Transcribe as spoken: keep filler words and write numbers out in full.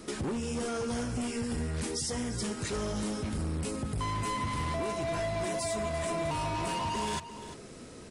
We all love you, Santa Claus. With your black red suit and